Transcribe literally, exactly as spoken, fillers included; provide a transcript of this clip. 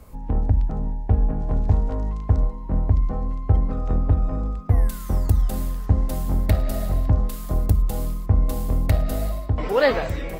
国内的